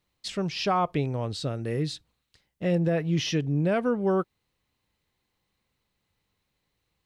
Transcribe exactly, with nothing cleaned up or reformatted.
from shopping on Sundays, and that you should never work